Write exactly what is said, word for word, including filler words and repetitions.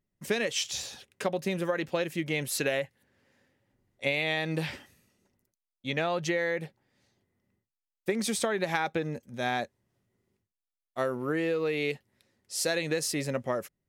finished. A couple teams have already played a few games today. And, you know, Jared, things are starting to happen that are really setting this season apart